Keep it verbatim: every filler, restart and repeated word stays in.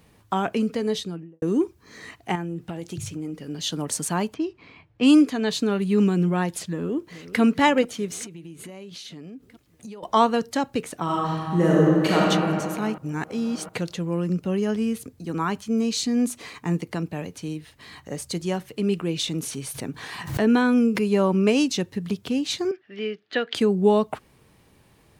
are international law and politics in international society, international human rights law, comparative civilization. Your other topics are law, culture and society, East, cultural imperialism, United Nations, and the comparative uh, study of immigration system. Among your major publications, the Tokyo War